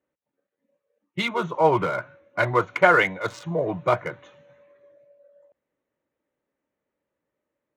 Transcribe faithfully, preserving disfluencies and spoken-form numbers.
He was older and was carrying a small bucket.